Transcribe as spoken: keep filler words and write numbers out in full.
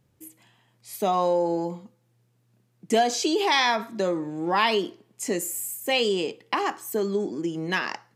So does she have the right to say it? Absolutely not.